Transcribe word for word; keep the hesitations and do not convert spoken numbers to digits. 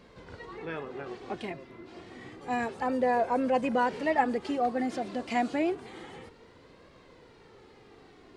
Okay. Uh, I'm the I'm Radhi Bartlett. I'm the key organizer of the campaign.